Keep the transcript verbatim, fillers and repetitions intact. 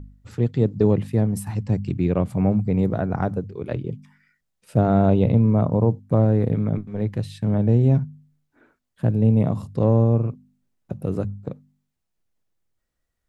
أفريقيا الدول فيها مساحتها كبيرة، فممكن يبقى العدد قليل. فيا إما أوروبا يا إما أمريكا الشمالية. خليني أختار، أتذكر